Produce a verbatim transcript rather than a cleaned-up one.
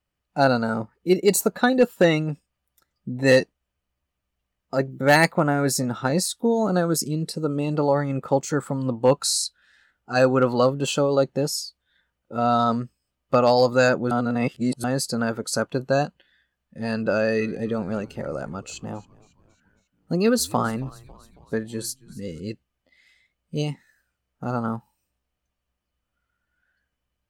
I don't know. It, it's the kind of thing that, like, back when I was in high school and I was into the Mandalorian culture from the books, I would have loved a show like this. Um, but all of that was unanonymized, and I've accepted that. And I, I don't really care that much now. Like, it was fine, but it just, it, yeah, I don't know.